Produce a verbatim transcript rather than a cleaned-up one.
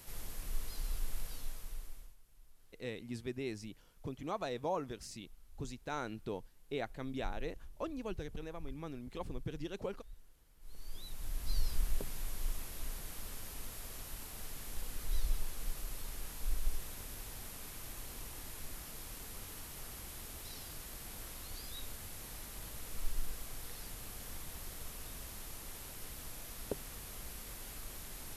Eh, gli svedesi continuava a evolversi così tanto e a cambiare, ogni volta che prendevamo in mano il microfono per dire qualcosa